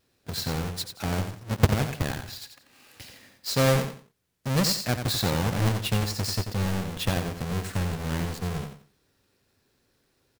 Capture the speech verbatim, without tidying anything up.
episodes of the podcast. So, in this episode, I had a chance to sit down and chat with a new friend of mine. His name